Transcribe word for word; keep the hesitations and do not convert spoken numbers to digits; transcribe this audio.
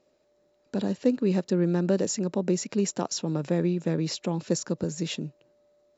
But I think we have to remember that Singapore basically starts from a very, very strong fiscal position.